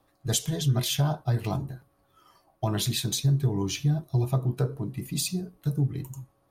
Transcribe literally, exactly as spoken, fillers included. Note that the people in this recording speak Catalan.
Després marxà a Irlanda, on es llicencià en teologia a la Facultat Pontifícia de Dublín.